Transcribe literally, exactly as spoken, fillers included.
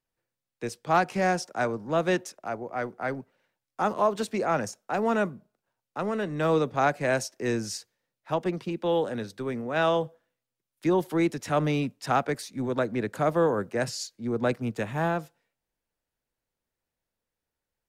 this podcast. I would love it. I will. I. I. I'll just be honest. I want to. I want to know the podcast is helping people and is doing well. Feel free to tell me topics you would like me to cover or guests you would like me to have.